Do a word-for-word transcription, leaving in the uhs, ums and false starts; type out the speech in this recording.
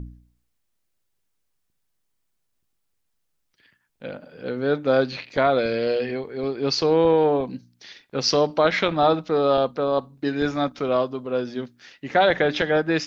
É, é verdade, cara. É, eu, eu, eu sou eu sou apaixonado pela, pela beleza natural do Brasil. E, cara, eu quero te agradecer.